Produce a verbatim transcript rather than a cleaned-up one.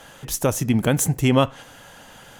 dass sie dem ganzen Thema